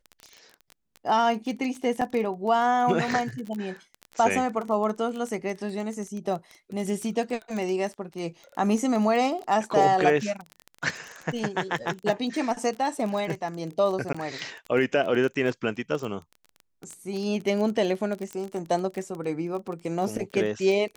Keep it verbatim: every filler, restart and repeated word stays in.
Ay, qué tristeza, pero guau, no manches, Daniel. Sí. Pásame por favor todos los secretos. Yo necesito, necesito que me digas porque a mí se me muere ¿Cómo hasta la crees? tierra. Sí, la, la pinche maceta se muere también, todo se muere. ¿Ahorita, ahorita tienes plantitas o no? Sí, tengo un teléfono que estoy intentando que sobreviva porque no ¿Cómo sé qué crees? tiene.